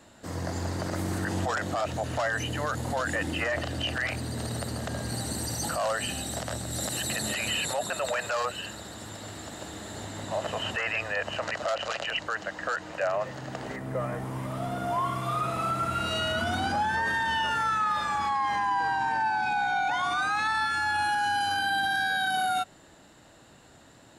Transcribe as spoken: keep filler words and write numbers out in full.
Reported possible fire, Stewart Court at Jackson Street. Callers can see smoke in the windows. Also stating that somebody possibly just burned the curtain down. Chief, go ahead.